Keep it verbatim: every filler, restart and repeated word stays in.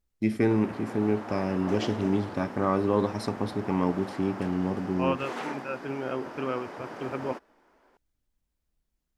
في فيلم في فيلم بتاع الباشا تلميذ بتاع كريم عبد العزيز برضه حسن حسني كان موجود فيه، كان اه برضه. ده فيلم ده فيلم أوي حلو أوي بصراحة، كنت بحبه أكتر.